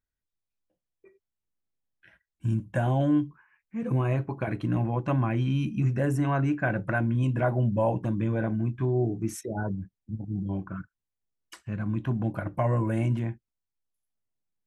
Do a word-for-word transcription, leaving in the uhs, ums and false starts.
Então, era uma época, cara, que não volta mais. E, e os desenhos ali, cara, pra mim, Dragon Ball também, eu era muito viciado. Dragon Ball, cara. Era muito bom, cara. Power Ranger.